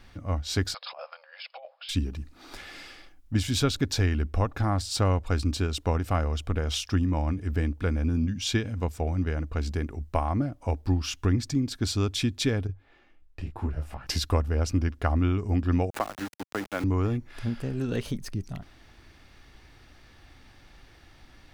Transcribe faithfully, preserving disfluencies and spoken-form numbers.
og seksogtredive nye sprog, siger de. Hvis vi så skal tale podcast, så præsenterede Spotify også på deres Stream On-event blandt andet en ny serie, hvor forhenværende præsident Obama og Bruce Springsteen skal sidde og chit-chatte. Det kunne da faktisk godt være sådan lidt gammel onkel morfar på en eller anden måde, ikke? Det lyder ikke helt skidt, nej.